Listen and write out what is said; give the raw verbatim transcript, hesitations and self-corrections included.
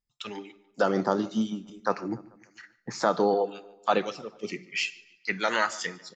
noi, da mentality di tattoo, è stato fare cose troppo semplici, che là non ha senso.